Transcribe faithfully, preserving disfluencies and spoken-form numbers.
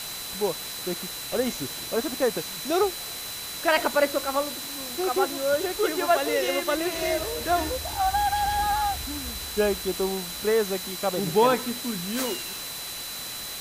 Boa, tô aqui. Olha isso, olha essa picareta. Não, não. Caraca, apareceu o cavalo do cavalinho hoje. Eu vou falecer, eu vou falecer. Não, não, não. Aqui, eu tô preso aqui, calma aí. O bom é que explodiu.